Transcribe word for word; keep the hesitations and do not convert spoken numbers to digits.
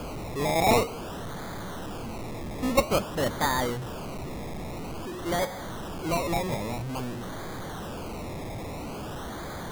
แล้วที่จะเกิดเกิดตายและแล้วแล้วไหนอ่ะมัน